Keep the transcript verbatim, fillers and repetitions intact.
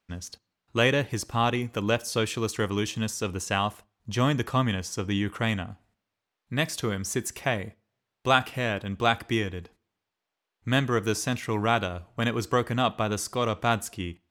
Later, his party, the Left Socialist Revolutionists of the South, joined the Communists of the Ukraina. Next to him sits K, black-haired and black-bearded. Member of the Central Rada when it was broken up by the Skoropadsky,